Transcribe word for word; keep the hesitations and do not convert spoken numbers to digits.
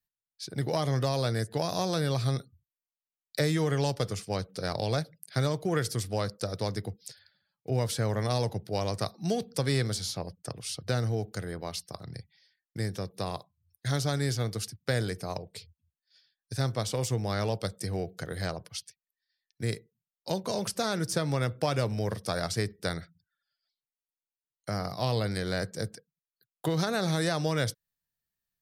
se, niin kuin Arnold Allenin, että kun Allenillahan ei juuri lopetusvoittoja ole. Hänellä on kuristusvoittaja tuolta niin kuin U F C-uran alkupuolelta, mutta viimeisessä ottelussa Dan Hookeria vastaan, niin, niin tota, hän sai niin sanotusti pellit auki. Että hän pääsi osumaan ja lopetti Hookerin helposti. Niin onko, onko tämä nyt semmoinen padonmurtaja sitten ää, Allenille, että et, kun hänellähän jää monesti